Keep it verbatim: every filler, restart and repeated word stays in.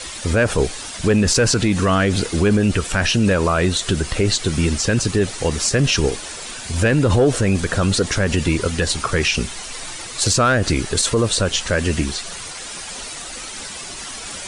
Therefore, when necessity drives women to fashion their lives to the taste of the insensitive or the sensual, then the whole thing becomes a tragedy of desecration. Society is full of such tragedies.